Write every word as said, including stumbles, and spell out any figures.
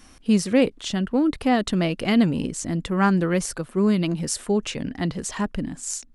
He's rich and won't care to make enemies and to run the risk of ruining his fortune and his happiness.